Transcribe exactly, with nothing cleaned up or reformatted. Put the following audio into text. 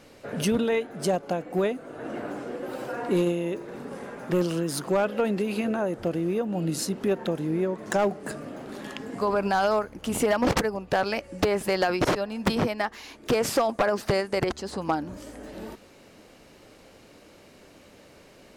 Yule Yatacue, eh, del resguardo indígena de Toribío, municipio de Toribío, Cauca. Gobernador, quisiéramos preguntarle desde la visión indígena, ¿qué son para ustedes derechos humanos?